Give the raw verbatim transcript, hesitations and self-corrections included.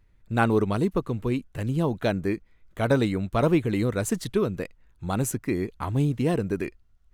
நான் ஒரு மலைப்பக்கம் போய் தனியா உக்காந்து கடலையும் பறவைகளையும் ரசிச்சுட்டு வந்தேன், மனசுக்கு அமைதியா இருந்தது.